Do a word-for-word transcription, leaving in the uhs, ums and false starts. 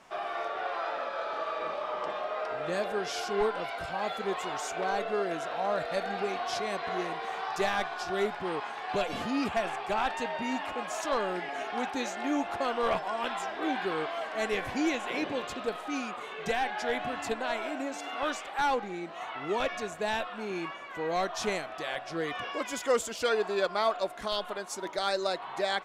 Never short of confidence or swagger is our heavyweight champion, Dak Draper, but he has got to be concerned with this newcomer, Hans Ruger, and if he is able to defeat Dak Draper tonight in his first outing, what does that mean for our champ, Dak Draper? Well, it just goes to show you the amount of confidence that a guy like Dak